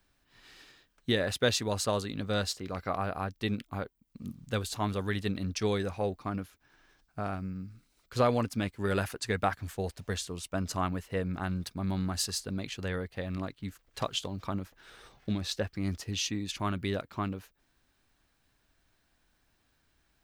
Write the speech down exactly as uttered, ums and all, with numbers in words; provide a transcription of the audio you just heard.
yeah, especially whilst I was at university, like I, I didn't, I, there was times I really didn't enjoy the whole kind of, um, because I wanted to make a real effort to go back and forth to Bristol to spend time with him and my mum and my sister, make sure they were okay. And like you've touched on, kind of almost stepping into his shoes, trying to be that kind of